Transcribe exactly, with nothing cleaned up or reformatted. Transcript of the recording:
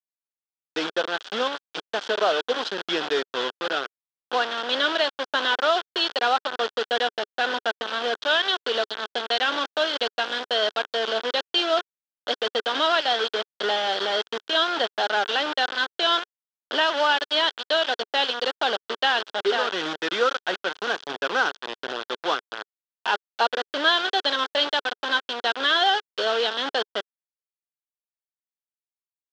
de internación está cerrado. ¿Cómo se entiende eso, doctora? Bueno, mi nombre es Susana Rossi, trabajo en consultorios externos hace más de ocho años y lo que nos enteramos hoy directamente de parte de los directivos es que se tomaba la, la, la decisión de cerrar la internación, la guardia y todo lo que sea el ingreso al hospital. Pero en el interior hay personas internadas en este momento. ¿Cuántas? A, aproximadamente tenemos treinta personas internadas, que obviamente se